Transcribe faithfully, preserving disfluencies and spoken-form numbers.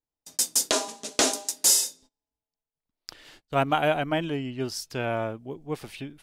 So I, I mainly used uh, with a few